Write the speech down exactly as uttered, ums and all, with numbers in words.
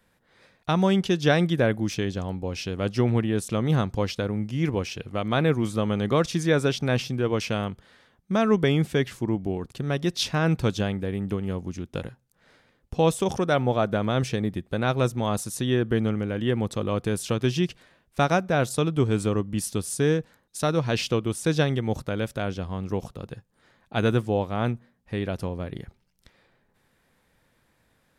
اما اینکه جنگی در گوشه جهان باشه و جمهوری اسلامی هم پاش در اون گیر باشه و من روزنامه‌نگار چیزی ازش نشنیده باشم، من رو به این فکر فرو برد که مگه چند تا جنگ در این دنیا وجود داره؟ پاسخ رو در مقدمه هم شنیدید. به نقل از مؤسسه بین‌المللی مطالعات استراتژیک فقط در سال دو هزار و بیست و سه صد و هشتاد و سه جنگ مختلف در جهان رخ داده. عدد واقعاً حیرت آوریه.